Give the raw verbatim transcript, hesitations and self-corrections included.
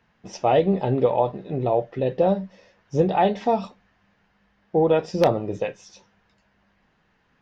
Die an Zweigen angeordneten Laubblätter sind einfach oder zusammengesetzt.